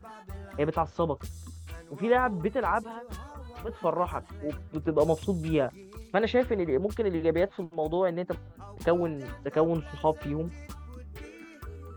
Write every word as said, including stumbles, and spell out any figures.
هي بتعصبك، وفي لعب بتلعبها بتفرحك وبتبقى مبسوط بيها. فانا شايف ان ممكن الايجابيات في الموضوع ان انت تكون تكون صحاب فيهم،